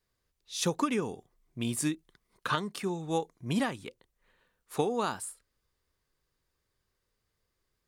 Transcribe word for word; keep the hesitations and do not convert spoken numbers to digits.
食料、水、環境を未来へ。フォーアース